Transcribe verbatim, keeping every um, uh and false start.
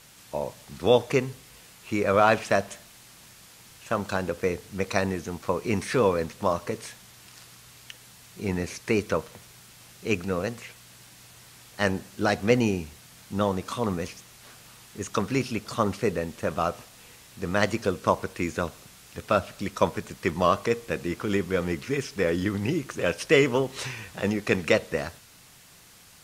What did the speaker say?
or Dworkin, he arrives at some kind of a mechanism for insurance markets in a state of ignorance, and like many non-economists, is completely confident about the magical properties of the perfectly competitive market, that the equilibrium exists, they are unique, they are stable, and you can get there.